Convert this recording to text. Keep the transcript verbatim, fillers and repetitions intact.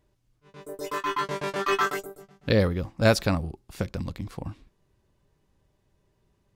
There we go. That's kind of the effect I'm looking for.